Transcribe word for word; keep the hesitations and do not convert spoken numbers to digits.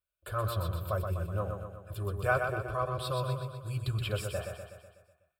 Counts on fighting the unknown, and through adaptive problem solving, we do just that.